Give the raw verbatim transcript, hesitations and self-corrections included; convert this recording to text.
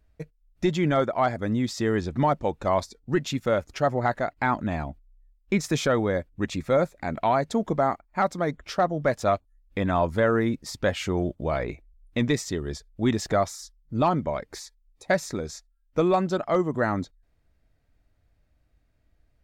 Did you know that I have a new series of my podcast, Richie Firth Travel Hacker, out now? It's the show where Richie Firth and I talk about how to make travel better in our very special way. In this series, we discuss Lime bikes, Teslas, the London Overground,